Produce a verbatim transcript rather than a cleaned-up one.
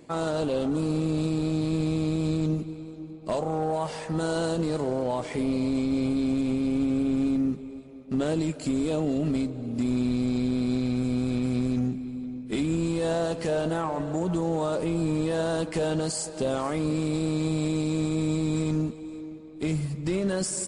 العالمين الرحمن الرحيم ملك يوم الدين إياك نعبد وإياك نستعين اهدنا